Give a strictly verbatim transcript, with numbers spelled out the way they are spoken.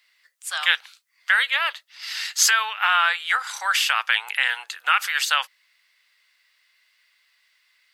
So good. Very good. So, uh, you're horse shopping, and not for yourself.